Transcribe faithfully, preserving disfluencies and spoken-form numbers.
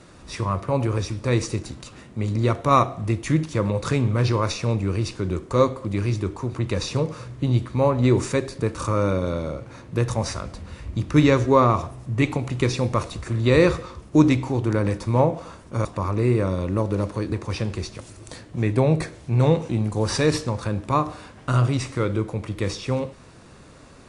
sur un plan du résultat esthétique. Mais il n'y a pas d'étude qui a montré une majoration du risque de coque ou du risque de complications uniquement lié au fait d'être euh, d'être enceinte. Il peut y avoir des complications particulières au décours de l'allaitement, euh, parler euh, lors de la pro- des prochaines questions. Mais donc, non, une grossesse n'entraîne pas un risque de complications